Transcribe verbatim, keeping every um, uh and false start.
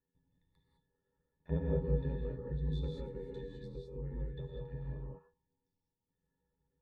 However, Delaware is also referred to as the Word of Double Power.